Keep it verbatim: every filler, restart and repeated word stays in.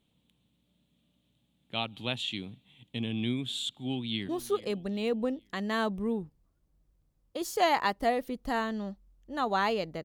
God bless you in a new school year. Musu ebun ebun anabru. Ishe atare fitaa no na waaye det.